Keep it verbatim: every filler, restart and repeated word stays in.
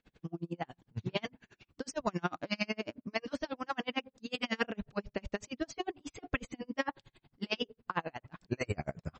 comunidad. Bien, entonces, bueno, eh, Mendoza de alguna manera quiere dar respuesta a esta situación y se presenta Ley Ágata. Ley Ágata.